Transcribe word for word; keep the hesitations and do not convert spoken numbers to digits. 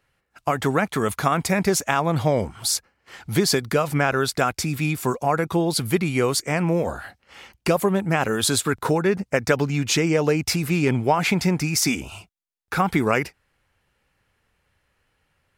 Our Director of Content is Alan Holmes. Visit gov matters dot t v for articles, videos, and more. Government Matters is recorded at W J L A T V in Washington, D C Copyright